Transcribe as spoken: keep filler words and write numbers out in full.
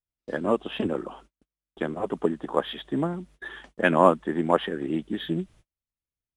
εννοώ το σύνολο. Και εννοώ το πολιτικό σύστημα, εννοώ τη δημόσια διοίκηση,